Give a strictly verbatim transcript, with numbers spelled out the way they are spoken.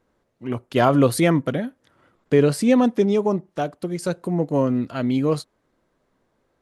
los que hablo siempre, pero sí he mantenido contacto quizás como con amigos